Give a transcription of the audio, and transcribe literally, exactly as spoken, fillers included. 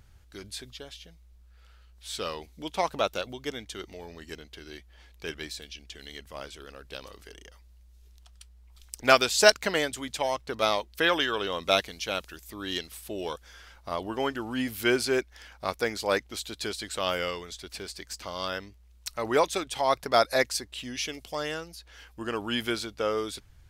Good suggestion. So we'll talk about that. We'll get into it more when we get into the Database Engine Tuning Advisor in our demo video. Now the set commands we talked about fairly early on back in chapter three and four. Uh, we're going to revisit uh, things like the statistics I O and statistics time. Uh, we also talked about execution plans. We're going to revisit those.